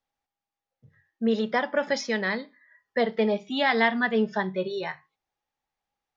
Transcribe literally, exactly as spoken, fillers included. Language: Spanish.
Militar profesional, pertenecía al arma de infantería.